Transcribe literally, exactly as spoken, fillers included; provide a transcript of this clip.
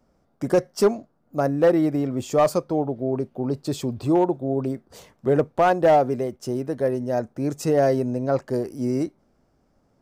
തികച്ചും നല്ല രീതിയിൽ വിശ്വാസത്തോടു കൂടി കുളിച്ച് ശുദ്ധിയോടുകൂടി വെളുപ്പാൻ രാവിലെ ചെയ്തു കഴിഞ്ഞാൽ തീർച്ചയായും നിങ്ങൾക്ക് ഈ